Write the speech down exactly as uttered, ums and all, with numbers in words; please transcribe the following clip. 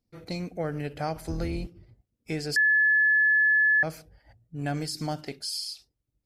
Ornithophyly is a subset of numismatics.